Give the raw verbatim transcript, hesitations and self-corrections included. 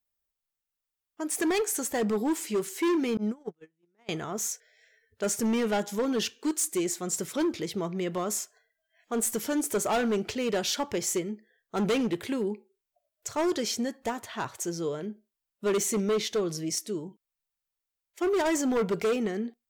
Wann's du meinst, dass dein Beruf jo viel mehr nobel wie meiners, dass du mir wat wunnisch gut stehst, wann's du freundlich mit mir bist, wann's du findest, dass all mein Kleider schoppig sind, an denk de Clou, trau dich nicht dat hart zu soen, weil ich sie mehr stolz wie's du. Wenn wir also mal begegnen,